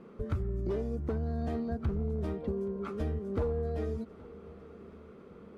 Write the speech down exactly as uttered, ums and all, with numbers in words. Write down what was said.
yang pernah ku